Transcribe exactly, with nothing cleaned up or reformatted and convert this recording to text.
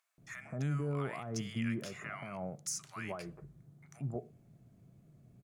Pendo I D account, like, like